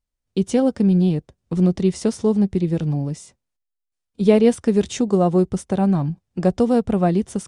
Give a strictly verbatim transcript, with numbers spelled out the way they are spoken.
И тело каменеет, внутри все словно перевернулось. Я резко верчу головой по сторонам, готовая провалиться сквозь